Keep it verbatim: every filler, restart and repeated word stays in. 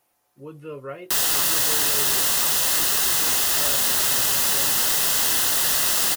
Would the Right Honourable Lady Thomas please stand and present him?